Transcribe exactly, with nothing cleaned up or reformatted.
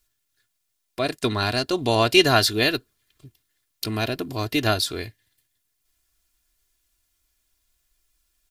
पर तुम्हारा तो बहुत ही धांसू है यार। तुम्हारा तो बहुत ही धांसू है।